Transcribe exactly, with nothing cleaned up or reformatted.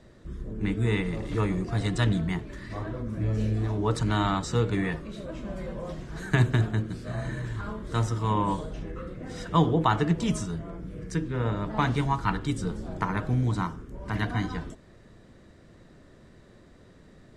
每个月要有一块钱在里面。嗯，我存了十二个月。到时候，哦，我把这个地址，这个办电话卡的地址打在公屏上，大家看一下。